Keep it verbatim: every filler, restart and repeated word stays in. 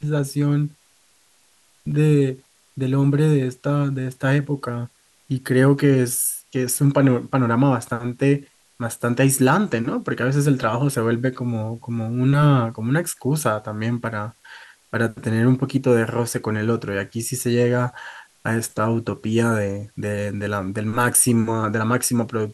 sensación de, del hombre de esta, de esta época y creo que es, que es un pano- panorama bastante, bastante aislante, ¿no? Porque a veces el trabajo se vuelve como, como una, como una excusa también para, para tener un poquito de roce con el otro y aquí sí se llega a esta utopía de, de, de la, del máximo, de la máxima productividad